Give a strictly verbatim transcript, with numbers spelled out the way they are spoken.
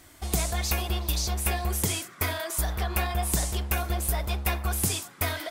Trebaš, vidim, mišem se u sritam. Svaka mana, svaki problem sad je tako sitan.